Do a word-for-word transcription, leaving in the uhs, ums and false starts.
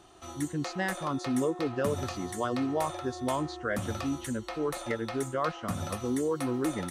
You can snack on some local delicacies while you walk this long stretch of beach and of course get a good darshanam of the Lord Murugan